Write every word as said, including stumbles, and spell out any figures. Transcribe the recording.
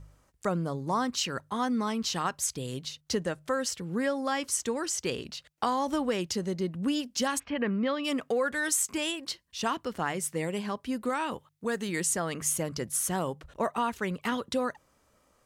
From the launch your online shop stage to the first real-life store stage, all the way to the did we just hit a million orders stage, Shopify's there to help you grow. Whether you're selling scented soap or offering outdoor